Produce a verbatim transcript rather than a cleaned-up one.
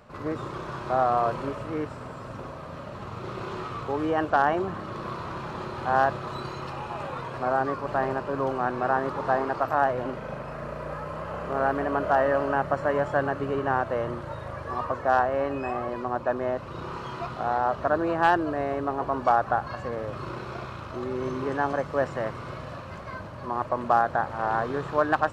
This uh, this is uwian time at marami po tayong natulungan, marami po tayong napakain, marami naman tayong napasaya sa nabigay natin, mga pagkain, may mga damit, uh, karamihan may mga pambata kasi yun ang request eh, mga pambata. Uh, usual na kasi